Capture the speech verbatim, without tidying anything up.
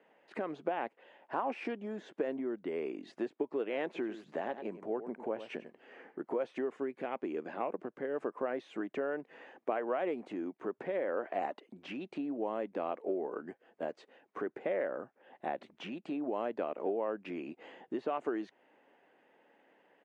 comes back. How should you spend your days? This booklet answers that important question. Request your free copy of How to Prepare for Christ's Return by writing to prepare at g t y dot org. That's prepare at g t y dot org. This offer is